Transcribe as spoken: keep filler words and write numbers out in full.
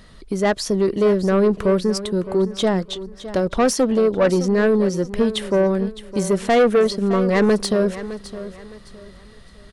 is absolutely of no importance to a good judge, though possibly what is known as the peach fawn is the favourite among amateur